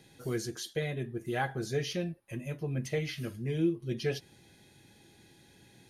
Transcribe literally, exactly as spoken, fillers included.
was expanded with the acquisition and implementation of new logistics.